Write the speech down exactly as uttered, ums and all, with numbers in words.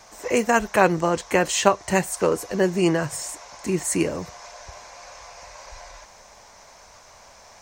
ei ddarganfod ger siop Tesco's yn y ddinas dydd Sul.